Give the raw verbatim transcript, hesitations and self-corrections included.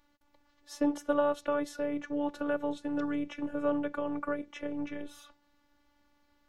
Since the last ice age, water levels in the region have undergone great changes.